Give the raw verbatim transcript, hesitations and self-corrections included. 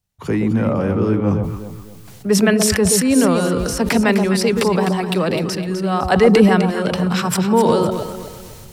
Ukraine, og jeg ved ikke hvad. Hvis man skal sige noget, så kan man jo se på, hvad han har gjort indtil videre. Og det er det her med, at han har formået